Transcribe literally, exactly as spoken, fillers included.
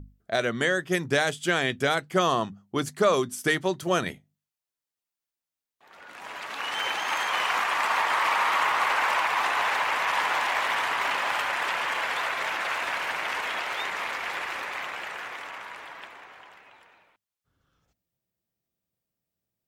at American Giant dot com with code staple twenty.